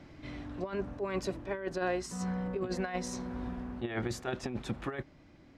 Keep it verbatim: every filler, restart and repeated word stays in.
one point of paradise. It was nice. Yeah, we're starting to practice.